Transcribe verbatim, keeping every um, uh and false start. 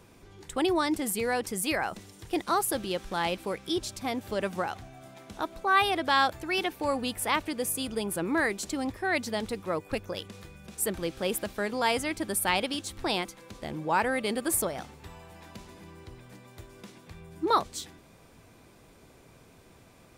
twenty-one to zero to zero can also be applied for each ten foot of row. Apply it about three to four weeks after the seedlings emerge to encourage them to grow quickly. Simply place the fertilizer to the side of each plant, then water it into the soil. Mulch.